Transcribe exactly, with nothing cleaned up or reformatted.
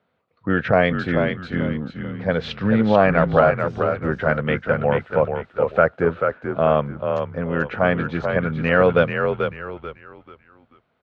We were trying we were to, trying to, to kind of streamline our practices. We were trying to make them more effective, effective, um, um, and we were trying to just kind of narrow them.